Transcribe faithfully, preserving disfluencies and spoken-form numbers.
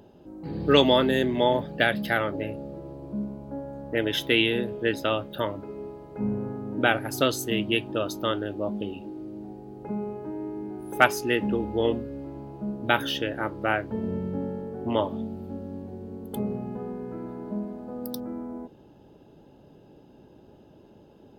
رمان ماه در کرانه، نوشته رضا تام، بر اساس یک داستان واقعی. فصل دوم، بخش اول، ماه.